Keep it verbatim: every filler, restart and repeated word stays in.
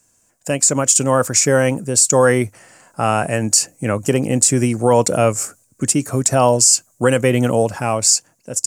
Thanks so much to Nora for sharing this story uh, and, you know, getting into the world of boutique hotels, renovating an old house. That's